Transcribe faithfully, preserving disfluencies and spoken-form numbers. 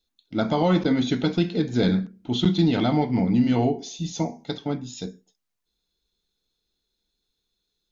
La parole est à Monsieur Patrick Hetzel, pour soutenir l'amendement numéro six cent quatre-vingt-dix-sept.